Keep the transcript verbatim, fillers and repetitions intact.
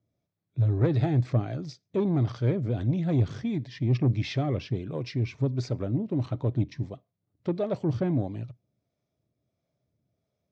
ל-Red Hand Files אין מנחה ואני היחיד שיש לו גישה לשאלות שיושבות בסבלנות ומחכות לתשובה. תודה לכולכם, הוא אומר.